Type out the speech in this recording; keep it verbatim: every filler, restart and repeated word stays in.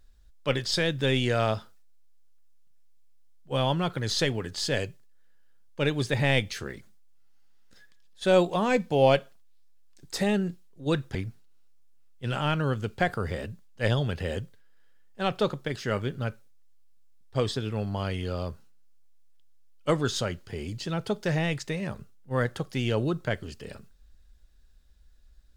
but it said the, uh, well, I'm not going to say what it said, but it was the hag tree. So I bought ten woodpie in honor of the peckerhead, the helmet head, and I took a picture of it and I posted it on my uh, oversight page, and I took the hags down, or I took the uh, woodpeckers down.